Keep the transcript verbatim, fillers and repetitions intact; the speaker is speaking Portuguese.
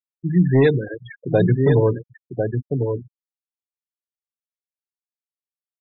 viver, né? Dificuldade econômica, dificuldade econômica.